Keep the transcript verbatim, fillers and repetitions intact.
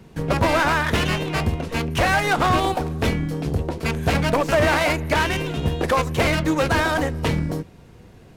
Before I carry you home, don't say I ain't got it, because I can't do without it.